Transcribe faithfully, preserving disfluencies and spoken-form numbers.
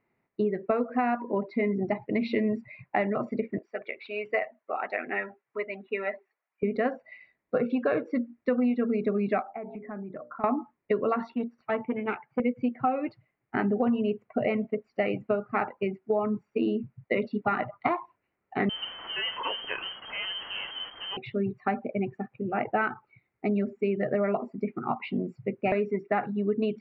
either vocab or terms and definitions. Um, lots of different subjects use it, but I don't know within Heworth who does. But if you go to w w w dot educamly dot com, it will ask you to type in an activity code, and the one you need to put in for today's vocab is one C thirty-five F, and make sure you type it in exactly like that, and you'll see that there are lots of different options for phrases that you would need to